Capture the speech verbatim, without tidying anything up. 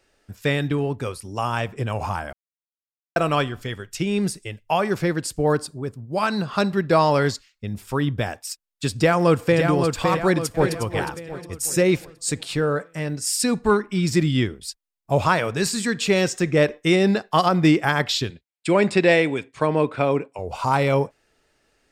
FanDuel goes live in Ohio. Bet on all your favorite teams in all your favorite sports with one hundred dollars in free bets. Just download FanDuel's top-rated sportsbook app. It's safe, secure, and super easy to use. Ohio, this is your chance to get in on the action. Join today with promo code Ohio.